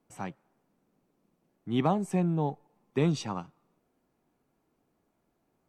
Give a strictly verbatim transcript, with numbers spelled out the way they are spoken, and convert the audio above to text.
さい。にばん線の電車は